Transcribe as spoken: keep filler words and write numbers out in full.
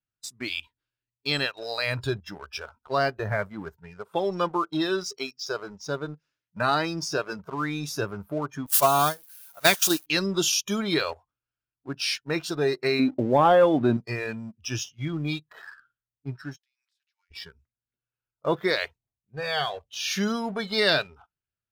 B in Atlanta, Georgia. Glad to have you with me. The phone number is eight seven seven, nine seven three, seven four two five. I'm actually in the studio, which makes it a, a wild and, and just unique, interesting situation. Okay, now to begin,